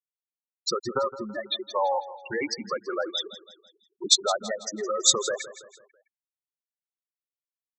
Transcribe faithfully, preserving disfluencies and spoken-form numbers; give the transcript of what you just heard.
So developing nations are creating regulations which are like net zero, so that